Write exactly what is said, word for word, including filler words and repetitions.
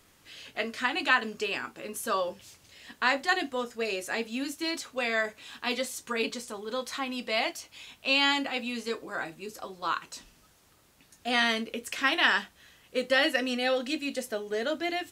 and kind of got them damp. And so I've done it both ways. I've used it where I just sprayed just a little tiny bit, and I've used it where I've used a lot. And it's kind of, it does, I mean, it will give you just a little bit of